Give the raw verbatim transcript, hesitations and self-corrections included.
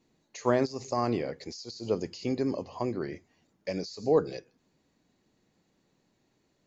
Transleithania consisted of the Kingdom of Hungary and its subordinate.